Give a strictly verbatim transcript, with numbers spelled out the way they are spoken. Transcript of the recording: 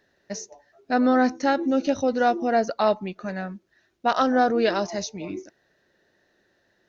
است و مرتب نوک خود را پر از آب می‌کنم و آن را روی آتش می‌ریزم.